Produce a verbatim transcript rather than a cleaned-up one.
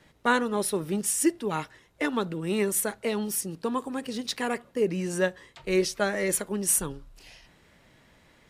Para o nosso ouvinte situar, é uma doença, é um sintoma? Como é que a gente caracteriza esta, essa condição?